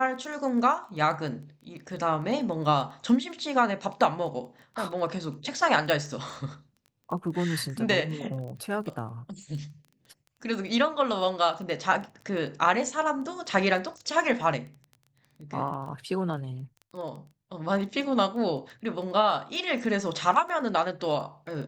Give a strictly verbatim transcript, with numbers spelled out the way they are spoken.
출근과 야근, 그 다음에 뭔가 점심시간에 밥도 안 먹어. 그냥 뭔가 계속 책상에 앉아 있어. 아, 그거는 진짜 근데 너무, 어, 최악이다. 그래도 이런 걸로 뭔가 근데 자 그 아래 사람도 자기랑 똑같이 하길 바래. 그 아, 피곤하네. 어, 어, 많이 피곤하고 그리고 뭔가 일을 그래서 잘하면은 나는 또 예,